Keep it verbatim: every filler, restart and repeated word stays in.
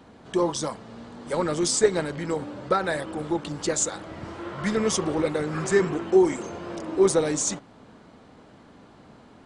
Torza yango nazo senga na bino bana ya Congo Kinshasa bino no so bokolanda nzembo oyo ozala isi